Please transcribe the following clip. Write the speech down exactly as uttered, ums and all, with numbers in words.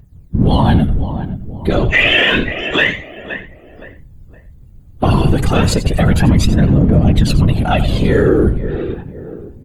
one, one, go. And play. Oh, the classic. Every time I see that logo, I just want to hear, I hear